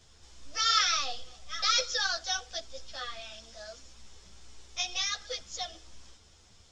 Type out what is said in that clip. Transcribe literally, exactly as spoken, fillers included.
Right. That's all. Don't put the triangles. And now put some